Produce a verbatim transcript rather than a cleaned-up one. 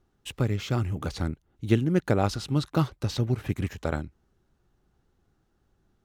بہٕ چھس پریشان ہیُو گژھان ییٚلہ نہٕ مےٚ کلاسس منٛز کانٛہہ تصور فکرِ چھ تران۔